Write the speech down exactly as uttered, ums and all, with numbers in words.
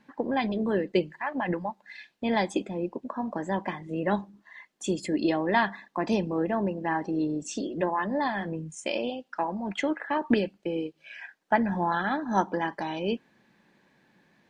cũng là những người ở tỉnh khác mà đúng không? Nên là chị thấy cũng không có rào cản gì đâu. Chỉ chủ yếu là có thể mới đầu mình vào thì chị đoán là mình sẽ có một chút khác biệt về văn hóa hoặc là cái